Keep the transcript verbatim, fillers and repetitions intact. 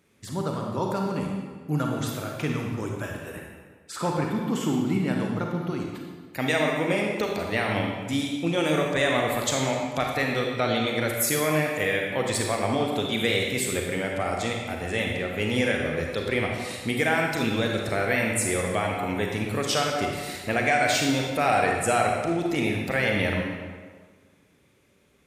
Moda Van Gogh a Monet, una mostra che non puoi perdere. Scopri tutto su lineadombra punto it. Cambiamo argomento, parliamo di Unione Europea, ma lo facciamo partendo dall'immigrazione. Eh, oggi si parla molto di veti sulle prime pagine, ad esempio Avvenire, l'ho detto prima, migranti, un duello tra Renzi e Orbán con veti incrociati. Nella gara a scimmiottare Zar Putin, il premier